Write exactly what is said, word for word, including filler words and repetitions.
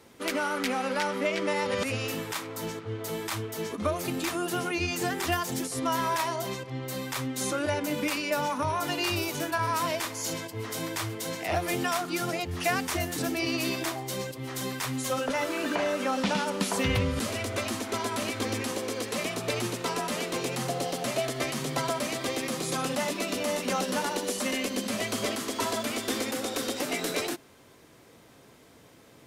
On your loving melody, we both could use a reason just to smile. So let me be your harmony tonight. Every note you hit cuts into me. So let me hear your love sing. So let me hear your love sing.